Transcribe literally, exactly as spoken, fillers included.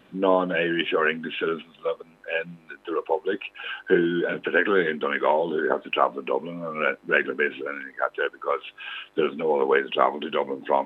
non-Irish or English citizens living in the Republic, who, and particularly in Donegal, who have to travel to Dublin on a regular basis, and you can't do it because there's no other way to travel to Dublin from